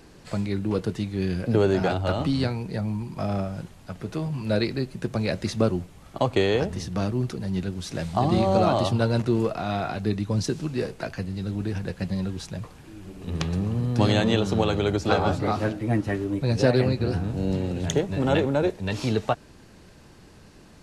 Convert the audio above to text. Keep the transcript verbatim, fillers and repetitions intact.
panggil dua atau tiga. Dua tiga. Uh, tapi yang yang uh, apa tu menarik dia, kita panggil artis baru. Okey. Artis baru untuk nyanyi lagu slam. Ah. Jadi kalau artis undangan tu uh, ada di konsert tu, dia tak akan nyanyi lagu dia, dia akan nyanyi lagu slam. Hmm. Menyanyi semua lagu-lagu slam ah, ah. dengan cara mereka. Dengan cara mereka. Hmm. Okey, menarik menarik. Nanti lepas